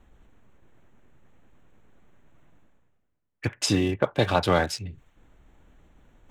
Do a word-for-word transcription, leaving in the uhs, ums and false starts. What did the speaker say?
그치. 카페 가줘야지.